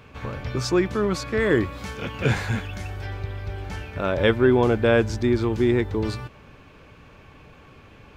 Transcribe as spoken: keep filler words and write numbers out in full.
What? The sleeper was scary. uh, every one of Dad's diesel vehicles